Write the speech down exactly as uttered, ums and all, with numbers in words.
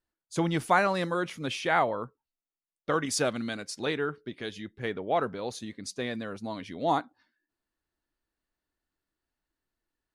So when you finally emerge from the shower thirty-seven minutes later, because you pay the water bill so you can stay in there as long as you want,